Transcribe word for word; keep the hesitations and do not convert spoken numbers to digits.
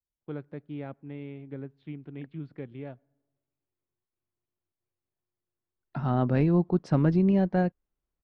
को लगता है कि आपने गलत स्ट्रीम तो नहीं चूज कर लिया। हाँ भाई, वो कुछ समझ ही नहीं आता